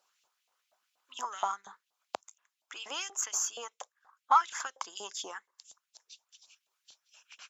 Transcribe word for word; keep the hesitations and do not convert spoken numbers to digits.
Милана. Привет, сосед. Альфа третья.